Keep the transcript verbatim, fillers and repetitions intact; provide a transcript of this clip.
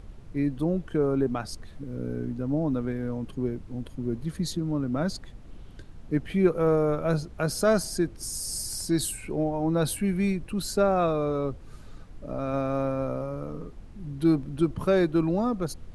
et donc euh, les masques. Euh, évidemment, on, avait, on, trouvait, on trouvait difficilement les masques. Et puis, euh, à, à ça, c'est, c'est, on, on a suivi tout ça euh, euh, de, de près et de loin, parce que